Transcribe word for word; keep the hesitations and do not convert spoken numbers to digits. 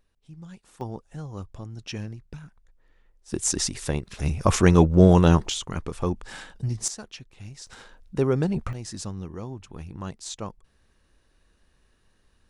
"He might fall ill upon the journey back," said Cissy faintly, offering a worn-out scrap of hope. "And in such a case, there are many places on the road where he might stop."